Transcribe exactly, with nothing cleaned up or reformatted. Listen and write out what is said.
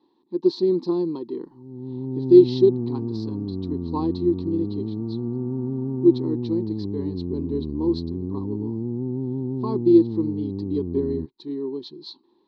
At the same time, my dear, if they should condescend to reply to your communications, which our joint experience renders most improbable, far be it from me to be a barrier to your wishes.